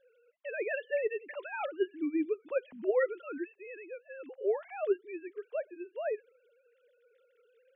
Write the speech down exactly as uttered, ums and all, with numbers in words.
And I gotta say, I didn't come out of this movie with much more of an understanding of him or how his music reflected his life.